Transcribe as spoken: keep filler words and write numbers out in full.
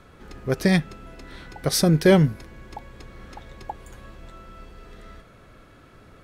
Va-t'en. Personne t'aime.